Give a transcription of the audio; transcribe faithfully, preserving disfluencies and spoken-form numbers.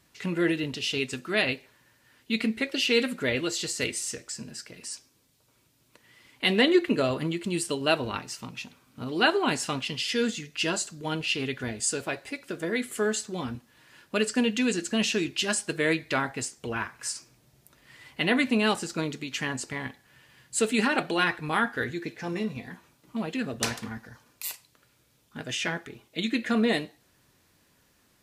converted into shades of gray, you can pick the shade of gray, let's just say six in this case. And then you can go and you can use the levelize function. Now, the levelize function shows you just one shade of gray. So if I pick the very first one, what it's going to do is it's going to show you just the very darkest blacks. And everything else is going to be transparent. So if you had a black marker, you could come in here. Oh, I do have a black marker. I have a Sharpie. And you could come in